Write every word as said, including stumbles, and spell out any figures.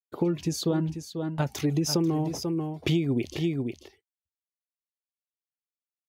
call this one, this one a traditional, traditional pigweed. Pigweed.